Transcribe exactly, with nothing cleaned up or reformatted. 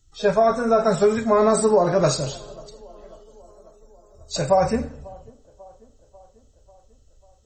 Şefaatin zaten sözlük manası bu arkadaşlar. Şefaatin